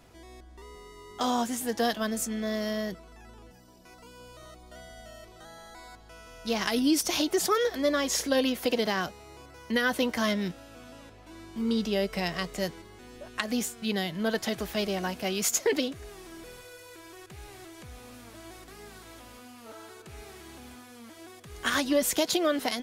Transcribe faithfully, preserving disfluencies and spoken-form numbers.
Oh, this is the dirt one, isn't it? Yeah, I used to hate this one, and then I slowly figured it out. Now I think I'm mediocre at it. At least, you know, not a total failure like I used to be. Ah, you were sketching one for